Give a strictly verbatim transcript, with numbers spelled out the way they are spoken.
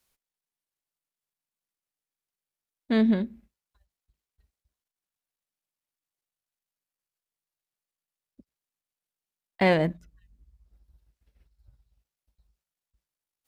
Hı hı. Evet.